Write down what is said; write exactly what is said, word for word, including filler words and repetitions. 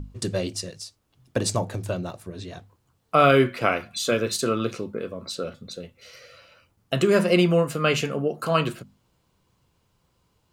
debate it, but it's not confirmed that for us yet. Okay, so there's still a little bit of uncertainty. And do we have any more information on what kind of...